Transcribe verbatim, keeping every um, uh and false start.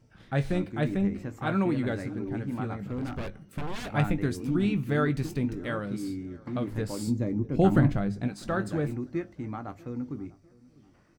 I think, I think, I don't know what you guys have been kind of feeling about this, but for me, I think there's three very distinct eras of this whole franchise, and it starts with